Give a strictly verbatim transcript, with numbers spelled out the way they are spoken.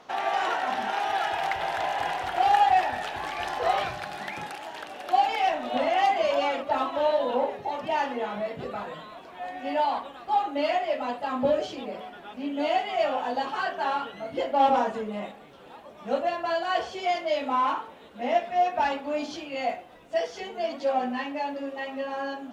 ဒီတော့ကိုမဲတွေမှာတန်ဖိုးရှိတယ်ဒီမဲတွေကိုအလဟတာမဖြစ်သွားပါစေနဲ့နိုဝင်ဘာလ၈ရက်နေ့မှာမဲပေးပိုင်ခွင့်ရှိတဲ့ ဆက်ရှင်နှစ်ကျော်နိုင်ငံသူနိုင်ငံ